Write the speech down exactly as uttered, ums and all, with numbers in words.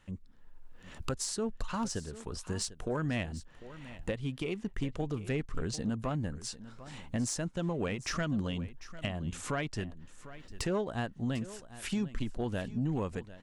But so positive was this poor man that he gave the people the vapors in abundance, and sent them away trembling and frighted, till at length few people that knew of it